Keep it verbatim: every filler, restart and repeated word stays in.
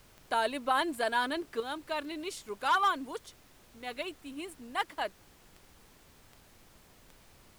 طالبان زنانن کٲم کرنہٕ نش رکاوان وُچھ مےٚ گٔیہ تہنٛز نكحت۔